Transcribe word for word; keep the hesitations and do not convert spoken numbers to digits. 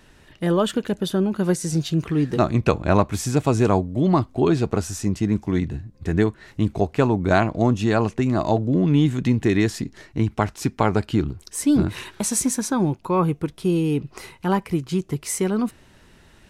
É lógico que a pessoa nunca vai se sentir incluída. Não, então, ela precisa fazer alguma coisa para se sentir incluída, entendeu? Em qualquer lugar onde ela tenha algum nível de interesse em participar daquilo. Sim, né? Essa sensação ocorre porque ela acredita que se ela não